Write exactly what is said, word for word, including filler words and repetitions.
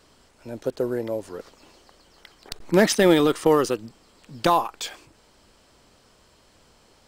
and then put the ring over it. Next thing we look for is a dot.